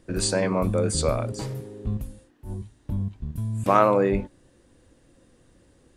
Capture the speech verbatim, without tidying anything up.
the same on both sides. Finally,